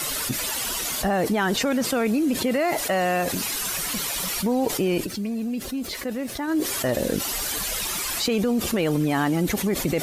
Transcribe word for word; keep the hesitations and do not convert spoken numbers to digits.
Ee, yani şöyle söyleyeyim, bir kere e, bu e, iki bin yirmi ikiyi çıkarırken e, şeyi de unutmayalım yani. Hani çok büyük bir